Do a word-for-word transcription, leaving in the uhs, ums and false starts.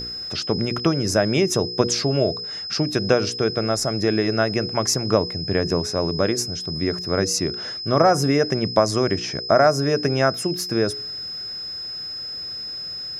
чтобы никто не заметил под шумок. Шутят даже, что это на самом деле иноагент Максим Галкин переоделся Аллы Борисовны, чтобы въехать в Россию. Но разве это не позорище? А разве это не отсутствие